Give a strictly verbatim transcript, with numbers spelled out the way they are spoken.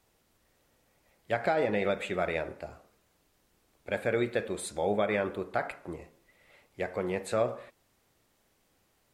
Jaká je nejlepší varianta? Preferujte tu svou variantu taktně, jako něco,